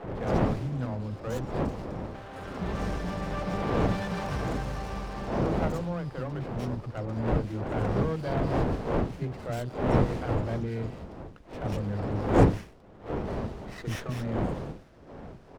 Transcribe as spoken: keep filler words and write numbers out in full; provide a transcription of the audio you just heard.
Yeah, no, I'm afraid. ترامو احترام به شما مخاطبان رادیو فردا در یک ساعت اول شبانه روز ششم